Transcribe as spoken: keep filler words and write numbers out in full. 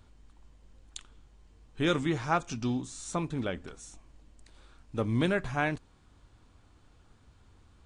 Here we have to do something like this. The minute hand